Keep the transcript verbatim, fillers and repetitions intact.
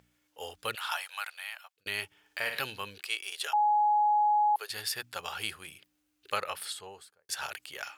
Oppenheimer ने अपने atom bomb की इजाद वजह से तबाही हुई पर अफसोस का इजहार किया।